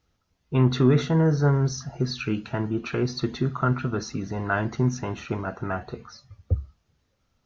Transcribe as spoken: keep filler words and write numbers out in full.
Intuitionism's history can be traced to two controversies in nineteenth century mathematics.